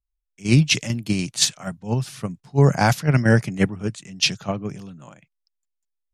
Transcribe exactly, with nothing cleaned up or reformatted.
Age and Gates are both from poor African American neighborhoods in Chicago, Illinois.